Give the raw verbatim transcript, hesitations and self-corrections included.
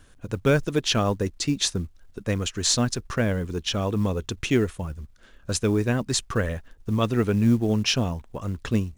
At the birth of a child they teach them that they must recite a prayer over the child and mother to purify them, as though without this prayer the mother of a newborn child were unclean.